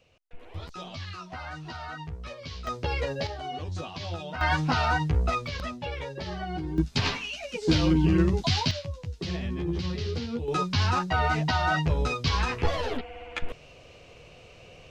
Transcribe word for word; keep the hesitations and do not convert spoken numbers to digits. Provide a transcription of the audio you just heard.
So you can enjoy it.